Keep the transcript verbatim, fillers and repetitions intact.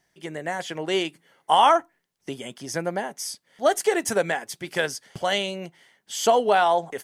in the National League are the Yankees and the Mets. Let's get into the Mets because playing so well, if